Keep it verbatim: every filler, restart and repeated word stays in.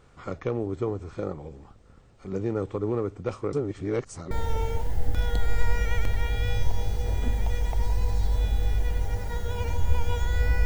حاكموا بتهمة الخيانة العظمى الذين يطالبون بالتدخل في ركس على